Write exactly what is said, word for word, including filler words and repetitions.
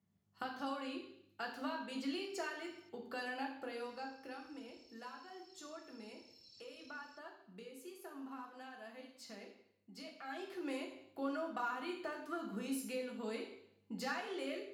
हथौड़ी अथवा बिजली चालित उपकरणक प्रयोगक क्रम में लागल चोट में एहि बातक बेसी संभावना रहैत छै जे आँखि में कोनो बाहरी तत्व घुसि गेल होय, जाहि लेल